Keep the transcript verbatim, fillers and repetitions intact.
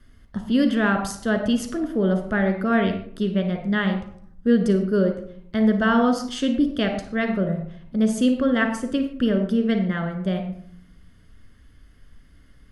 A few drops to a teaspoonful of paregoric given at night will do good, and the bowels should be kept regular, and a simple laxative pill given now and then.